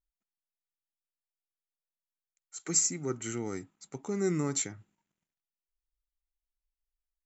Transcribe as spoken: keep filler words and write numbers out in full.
спасибо джой спокойной ночи